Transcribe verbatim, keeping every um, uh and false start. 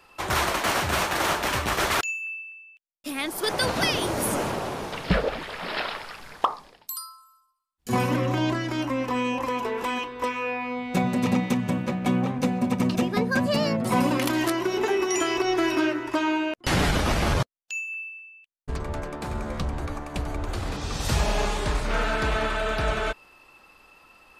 Dance with the waves! Everyone hold hands!